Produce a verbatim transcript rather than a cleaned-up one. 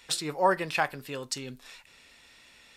University of Oregon track and field team.